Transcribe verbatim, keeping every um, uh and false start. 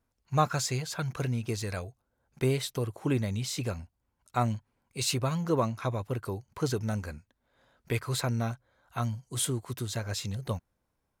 माखासे सानफोरनि गेजेराव बे स्ट'र खुलिनायनि सिगां आं इसिबां गोबां हाबाफोरखौ फोजोबनांगोन, बेखौ सान्ना आं उसु-खुथु जागासिनो दं।